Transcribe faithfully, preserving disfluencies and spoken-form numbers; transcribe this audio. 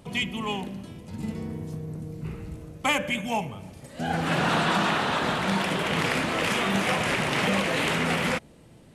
Título Peppy Woman.